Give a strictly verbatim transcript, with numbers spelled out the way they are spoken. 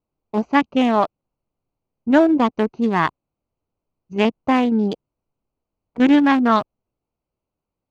お酒を飲んだときは、絶対に車の